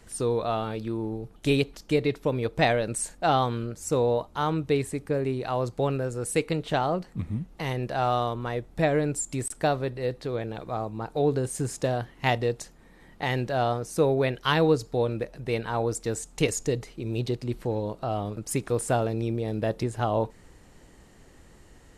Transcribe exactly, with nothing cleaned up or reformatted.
So uh, you get get it from your parents. Um, so I'm basically, I was born as a second child, mm-hmm. and uh, my parents discovered it when uh, my older sister had it. And uh, so when I was born, then I was just tested immediately for um, sickle cell anemia, and that is how